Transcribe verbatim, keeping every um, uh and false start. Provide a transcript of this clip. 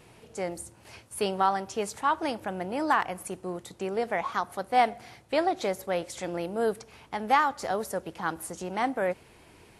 victims. Seeing volunteers traveling from Manila and Cebu to deliver help for them, villagers were extremely moved and vowed to also become Tzu Chi members.